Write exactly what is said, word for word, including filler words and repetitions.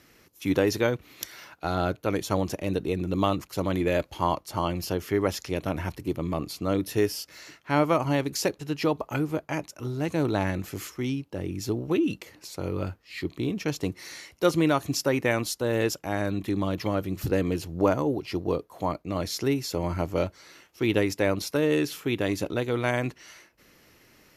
a few days ago. Uh, done it so I want to end at the end of the month because I'm only there part-time, so theoretically I don't have to give a month's notice. However, I have accepted a job over at Legoland for three days a week, so uh, should be interesting. It does mean I can stay downstairs and do my driving for them as well, which will work quite nicely. So I have uh, three days downstairs, three days at Legoland.